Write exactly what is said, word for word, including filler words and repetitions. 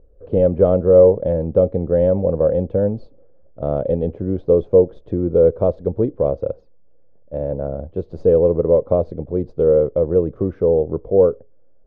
Cam Jondro and Duncan Graham, one of our interns, uh, and introduce those folks to the Cost to Complete process. And uh, just to say a little bit about Cost to Completes, they're a, a really crucial report